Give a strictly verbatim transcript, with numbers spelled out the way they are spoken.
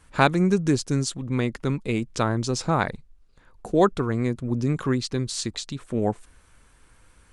Having the distance would make them eight times as high. Quartering it would increase them sixty-four.